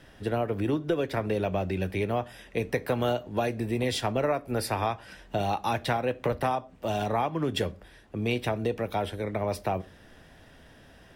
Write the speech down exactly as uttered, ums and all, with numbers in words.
ජනාවට විරුද්ධව ඡන්දය ලබා දීලා තියෙනවා. ඒත් එක්කම වෛද්‍ය දිනේෂ් අමරරත්න සහ ආචාර්ය ප්‍රතාප් රාමනුජම් මේ ඡන්දය ප්‍රකාශ කරන අවස්ථාව